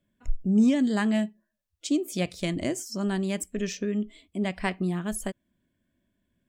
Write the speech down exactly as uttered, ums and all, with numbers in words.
nierenlange Jeansjäckchen ist, sondern jetzt bitteschön in der kalten Jahreszeit